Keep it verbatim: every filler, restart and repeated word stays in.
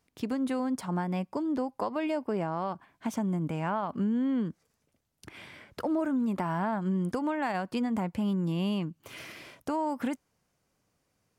기분 좋은 저만의 꿈도 꿔보려고요 하셨는데요. 음, 또 모릅니다. 음, 또 몰라요. 뛰는 달팽이님. 또 그렇